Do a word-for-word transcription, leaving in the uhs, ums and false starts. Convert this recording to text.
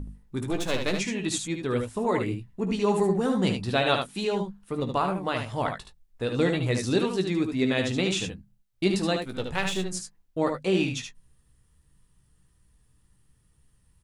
with which I venture to dispute their authority would be overwhelming did I not feel, from the bottom of my heart, that learning has little to do with the imagination, intellect with the passions, or age